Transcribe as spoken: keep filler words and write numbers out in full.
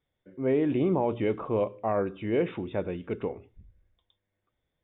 为鳞毛蕨科耳蕨属下的一个种。